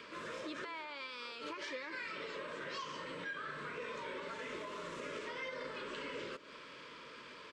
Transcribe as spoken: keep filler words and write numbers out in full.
预备，开始。